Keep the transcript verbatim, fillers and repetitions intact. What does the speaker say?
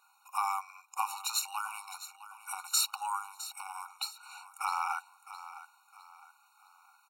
um, of just learning and, and exploring and uh, uh,